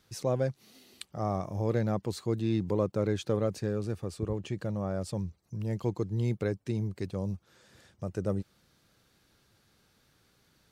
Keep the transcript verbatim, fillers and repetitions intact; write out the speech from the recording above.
Bratislave. A hore na poschodí bola tá reštaurácia Jozefa Surovčíka. No a ja som niekoľko dní predtým, keď on ma teda